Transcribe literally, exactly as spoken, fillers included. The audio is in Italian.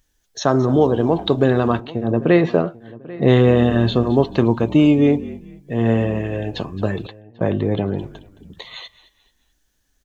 sanno muovere molto bene la macchina da presa, eh, sono molto evocativi, eh, insomma, belli, belli veramente.